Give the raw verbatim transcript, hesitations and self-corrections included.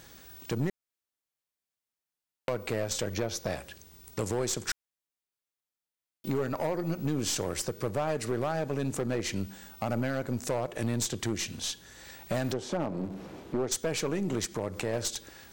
To broadcasts are just that, the voice of truth. You are an alternate news source that provides reliable information on American thought and institutions. And to some, your special English broadcasts